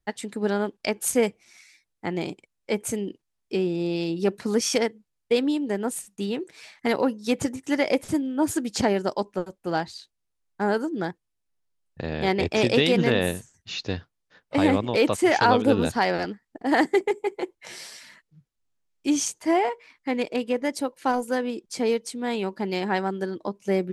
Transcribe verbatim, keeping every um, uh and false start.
Çünkü buranın eti, hani etin e, yapılışı demeyeyim de nasıl diyeyim? Hani o getirdikleri eti nasıl bir çayırda otlattılar? Anladın mı? Ee, Yani e- eti değil Ege'nin de işte hayvanı eti otlatmış aldığımız olabilirler. hayvan. İşte hani Ege'de çok fazla bir çayır çimen yok. Hani hayvanların